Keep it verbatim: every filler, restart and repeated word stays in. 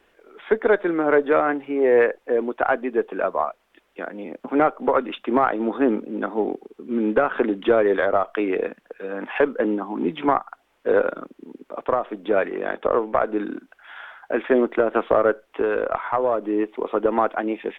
فكرة المهرجان هي متعددة الأبعاد، يعني هناك بعد اجتماعي مهم، أنه من داخل الجالية العراقية نحب أنه نجمع أطراف الجالية. يعني تعرف بعد ألفين وثلاثة صارت حوادث وصدمات عنيفة